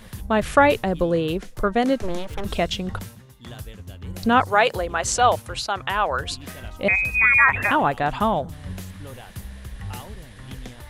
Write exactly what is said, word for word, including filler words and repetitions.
My fright, I believe, prevented me from catching not rightly myself for some hours, and how I got home.